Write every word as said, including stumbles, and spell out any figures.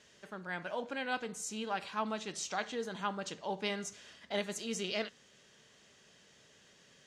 different brand, but open it up and see like how much it stretches and how much it opens and if it's easy. And